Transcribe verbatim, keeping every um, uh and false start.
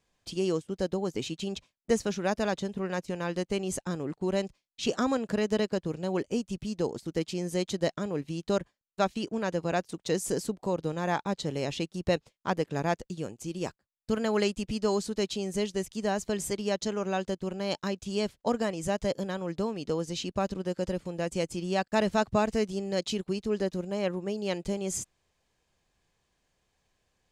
ei o sută douăzeci și cinci, desfășurată la Centrul Național de Tenis anul curent, și am încredere că turneul A T P două sute cincizeci de anul viitor va fi un adevărat succes sub coordonarea aceleiași echipe, a declarat Ion Țiriac. Turneul A T P două sute cincizeci deschide astfel seria celorlalte turnee I T F organizate în anul două mii douăzeci și patru de către Fundația Țiriac, care fac parte din circuitul de turnee Romanian Tennis